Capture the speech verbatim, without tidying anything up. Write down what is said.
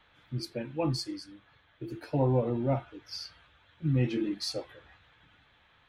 He spent one season with the Colorado Rapids in Major League Soccer.